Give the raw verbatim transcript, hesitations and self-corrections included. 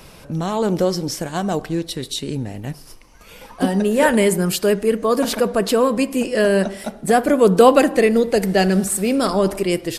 Malom dozom srama, uključujući i mene. Ni ja ne znam što je peer podrška, pa će ovo biti e, zapravo dobar trenutak da nam svima otkrijete